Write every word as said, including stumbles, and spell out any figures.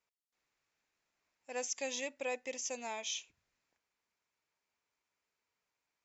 расскажи про персонаж